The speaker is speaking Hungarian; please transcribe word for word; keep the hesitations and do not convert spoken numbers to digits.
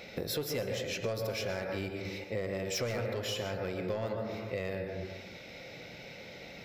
szociális és gazdasági sajátosságaiban